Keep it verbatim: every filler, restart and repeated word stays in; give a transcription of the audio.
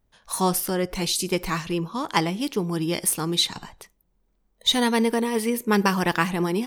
خواستار تشدید تحریم‌ها علیه جمهوری اسلامی شود. شنوندگان عزیز، من بهار قهرمانی